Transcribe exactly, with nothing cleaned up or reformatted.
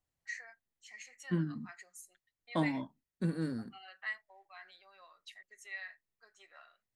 是全世界的文化中心，因为、哦、嗯嗯呃大英博物馆里拥有全世界各地的